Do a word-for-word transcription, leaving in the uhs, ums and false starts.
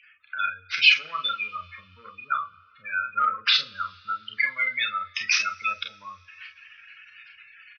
är försvagad redan från början. Det har jag också nämnt, men då kan man ju mena till exempel att om man